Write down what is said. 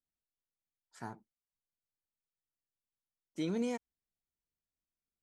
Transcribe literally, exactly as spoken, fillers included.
ครับจริงไหมเนี่ย